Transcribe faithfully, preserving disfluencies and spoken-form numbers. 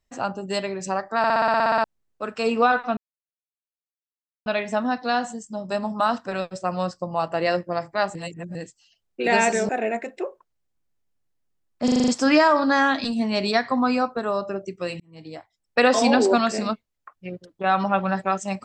antes de regresar a clase, porque igual cuando regresamos a clases nos vemos más, pero estamos como atareados con las clases, ¿no? Entonces, Claro, entonces carrera que tú. estudia una ingeniería como yo, pero otro tipo de ingeniería. Pero sí nos Oh, ok. conocimos, eh, llevamos algunas clases en